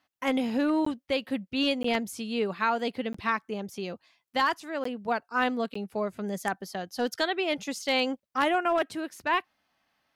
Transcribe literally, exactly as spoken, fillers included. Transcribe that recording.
and who they could be in the M C U, how they could impact the M C U. That's really what I'm looking for from this episode. So it's going to be interesting. I don't know what to expect.